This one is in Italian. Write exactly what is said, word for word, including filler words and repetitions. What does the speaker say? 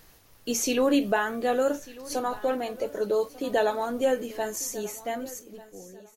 I siluri Bangalore sono attualmente prodotti dalla Mondial Defense Systems di Pune.